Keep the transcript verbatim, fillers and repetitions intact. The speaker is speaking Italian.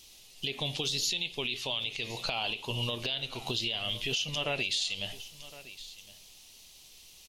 Le composizioni polifoniche vocali con un organico così ampio sono rarissime.